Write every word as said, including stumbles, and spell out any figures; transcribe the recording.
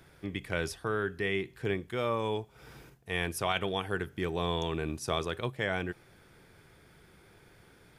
because her date couldn't go. And so I don't want her to be alone. And so I was like, okay, I understand.